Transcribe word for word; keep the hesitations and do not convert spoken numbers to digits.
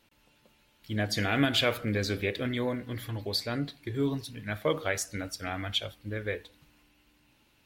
Die Nationalmannschaften der Sowjetunion und von Russland gehören zu den erfolgreichsten Nationalmannschaften der Welt.